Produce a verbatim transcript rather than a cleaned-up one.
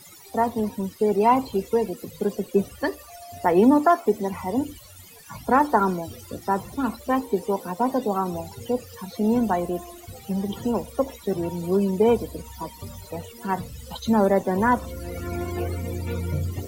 Австралигийн хүнсээр яаж хийх вэ гэдэг төвлөрөлд хэлсэн. За энэ удаад бид нэр харин Австралид байгаа монголчууд, за зөвхөн Австралид гэлгүй гадаадд байгаа монголчууд цар шинийн баярыг тэмдэглэхийн утга учир ер нь юу юм бэ гэдэг талаар ярилцахаар зочноо ураад байна.